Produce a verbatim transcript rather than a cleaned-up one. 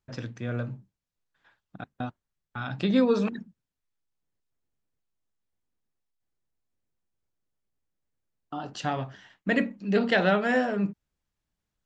अच्छी लगती है मतलब। हाँ, हाँ, क्योंकि उसमें अच्छा। मैंने देखो क्या था, मैं